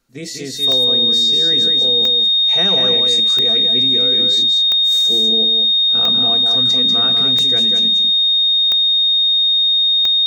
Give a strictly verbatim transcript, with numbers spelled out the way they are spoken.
This is following the series of how I actually create videos for uh, my content marketing strategy.